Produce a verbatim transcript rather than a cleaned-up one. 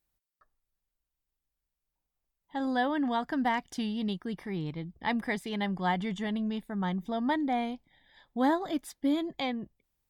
Hello and welcome back to Uniquely Created. I'm Chrissy and I'm glad you're joining me for Mindflow Monday. Well, it's been an